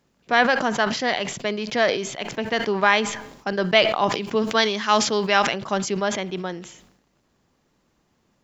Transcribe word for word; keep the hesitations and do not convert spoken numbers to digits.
Private consumption expenditure is expected to rise on the back of improvement in household wealth and consumer sentiments